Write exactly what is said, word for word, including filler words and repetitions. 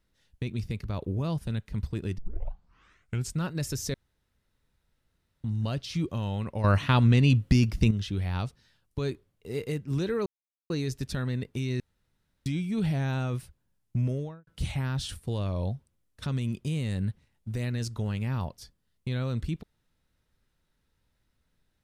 make me think about wealth in a completely different way. And it's not necessarily how much you own or how many big things you have, but it, it literally is determined is, do you have more cash flow coming in than is going out? You know, and people